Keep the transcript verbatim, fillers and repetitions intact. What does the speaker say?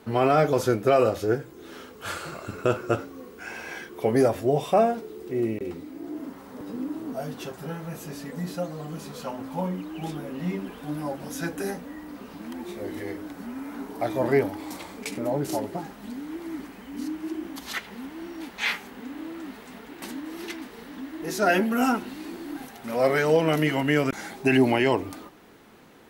Hermanas concentradas, ¿eh? Comida floja y... Ha hecho tres veces Ibiza, dos veces Alcoy, un Medellín, un Albacete. O sea que ha corrido, pero hoy falta. Esa hembra me la regaló un amigo mío de, de Llumayor.